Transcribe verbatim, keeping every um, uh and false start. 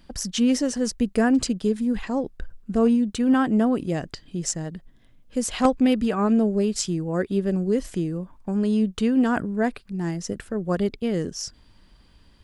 Perhaps Jesus has begun to give you help, though you do not know it yet, he said. His help may be on the way to you or even with you, only you do not recognize it for what it is.